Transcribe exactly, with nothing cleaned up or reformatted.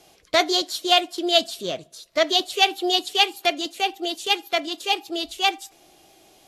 Tobie ćwierć, mnie ćwierć. Tobie ćwierć, mnie ćwierć. Tobie ćwierć, mnie ćwierć. Tobie ćwierć, mnie ćwierć.